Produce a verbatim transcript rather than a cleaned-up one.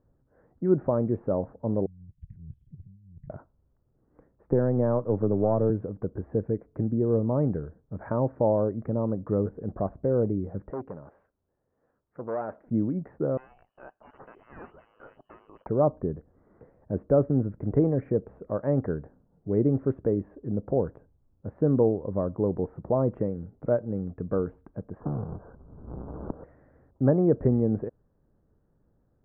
you would find yourself on the Staring out over the waters of the Pacific can be a reminder of how far economic growth and prosperity have taken us. For the last few weeks, though, interrupted, as dozens of container ships are anchored, waiting for space in the port, a symbol of our global supply chain threatening to burst at the seams. Many opinions